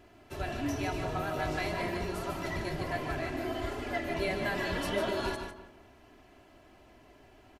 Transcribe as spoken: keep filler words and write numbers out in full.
Yang merupakan rangkaian dari Yusuf ketiga kita kemarin, kegiatan ini sudah di